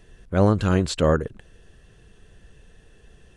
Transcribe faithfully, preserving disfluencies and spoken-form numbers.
Valentine started.